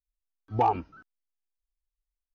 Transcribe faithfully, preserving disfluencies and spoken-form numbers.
Bam.